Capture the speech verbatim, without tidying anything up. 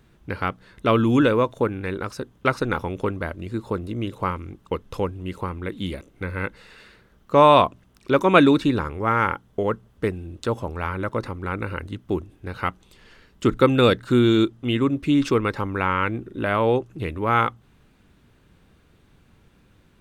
นะครับเรารู้เลยว่าคนในลักษณะของคนแบบนี้คือคนที่มีความอดทนมีความละเอียดนะฮะก็แล้วก็มารู้ทีหลังว่าโอ๊ตเป็นเจ้าของร้านแล้วก็ทำร้านอาหารญี่ปุ่นนะครับจุดกำเนิดคือมีรุ่นพี่ชวนมาทำร้านแล้วเห็นว่า